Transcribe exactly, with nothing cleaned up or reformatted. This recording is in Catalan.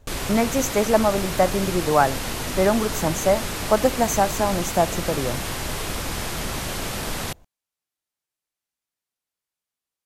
No existeix la mobilitat individual, però un grup sencer pot desplaçar-se a un estat superior.